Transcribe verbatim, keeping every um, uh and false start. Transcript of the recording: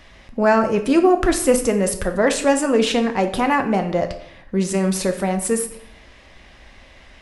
Well, if you will persist in this perverse resolution, I cannot mend it, resumed Sir Francis.